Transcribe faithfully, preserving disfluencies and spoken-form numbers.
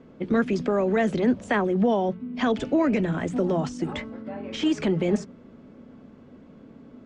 Murfreesboro resident Sally Wall helped organize the lawsuit. She's convinced